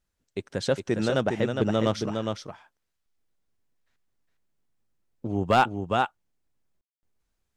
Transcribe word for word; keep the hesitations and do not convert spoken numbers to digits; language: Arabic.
اكتشفت ان انا بحب ان انا اشرح ان انا اشرح وبع وبع